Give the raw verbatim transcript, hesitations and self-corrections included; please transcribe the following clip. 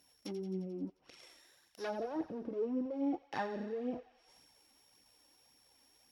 Mm, la verdad, increíble. Agarré